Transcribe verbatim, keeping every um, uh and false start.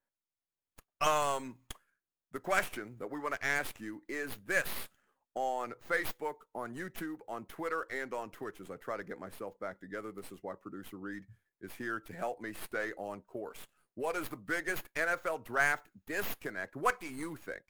Um, the question that we want to ask you is this. On Facebook, on YouTube, on Twitter, and on Twitch, as I try to get myself back together. This is why producer Reed is here to help me stay on course. What is the biggest N F L draft disconnect? What do you think?